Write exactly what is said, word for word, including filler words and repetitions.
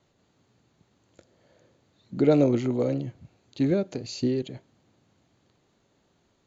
игра на выживание девятая серия